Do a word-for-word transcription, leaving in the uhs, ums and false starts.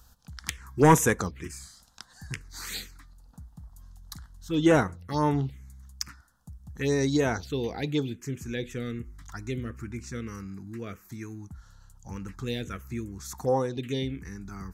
One second, please. So yeah, um, uh, yeah. So I gave the team selection. I gave my prediction on who I feel, on the players I feel will score in the game, and uh,